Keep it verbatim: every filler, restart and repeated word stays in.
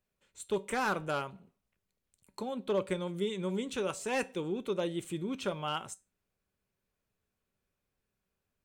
Stoccarda contro che non, vi, non vince da sette, ho voluto dargli fiducia ma